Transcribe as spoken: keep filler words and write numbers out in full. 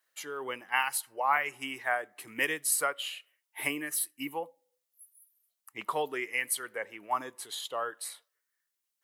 Sure, when asked why he had committed such heinous evil, he coldly answered that he wanted to start